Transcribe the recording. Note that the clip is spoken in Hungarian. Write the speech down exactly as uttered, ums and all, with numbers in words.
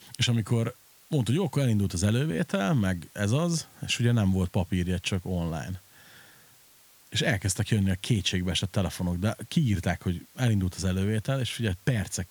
És amikor mondta, hogy jó, akkor elindult az elővétel, meg ez az, és ugye nem volt papírjegy, csak online. És elkezdtek jönni a kétségbeesett telefonok, de kiírták, hogy elindult az elővétel, és ugye percek